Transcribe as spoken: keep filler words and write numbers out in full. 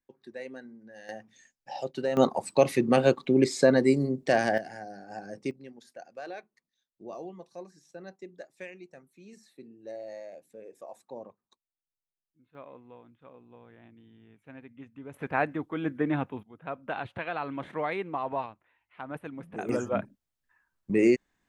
حط دايما حط دايما افكار في دماغك طول السنه دي، انت ه- ه- هتبني مستقبلك، واول ما تخلص السنه تبدا فعلي تنفيذ في ال- في, في افكارك. ان شاء الله ان شاء الله، يعني سنة الجيش دي بس تعدي وكل الدنيا هتظبط، هبدأ اشتغل على المشروعين مع بعض. حماس المستقبل بقى. باذن باذن